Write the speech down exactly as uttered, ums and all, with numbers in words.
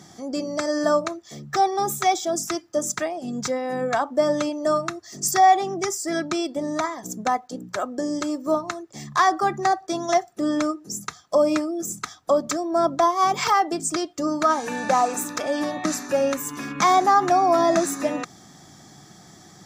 Standing alone, conversations with a stranger, I barely know, swearing this will be the last, but it probably won't. I got nothing left to lose or use, or do my bad habits lead to wild eyes, stay into space, and I know I lose control.